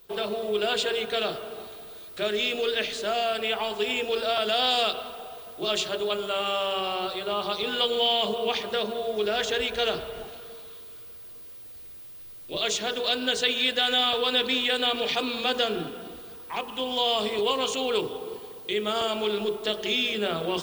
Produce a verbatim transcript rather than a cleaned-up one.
وحده لا شريك له كريم الإحسان عظيم الآلاء، وأشهد أن لا إله إلا الله وحده لا شريك له، وأشهد أن سيدنا ونبينا محمدًا عبد الله ورسوله إمام المتقين